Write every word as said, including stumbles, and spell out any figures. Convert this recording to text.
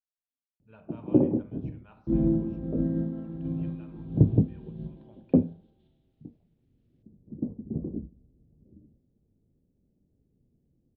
La parole est à Monsieur Marcel Rochon, pour soutenir l'amendement numéro cent trente-quatre.